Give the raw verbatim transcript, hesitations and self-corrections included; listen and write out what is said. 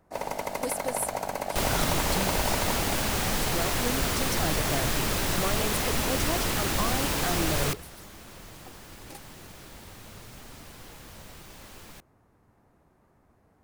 Whispers. Welcome to Tiger Therapy. My name's Pippa Woodhead and I am no...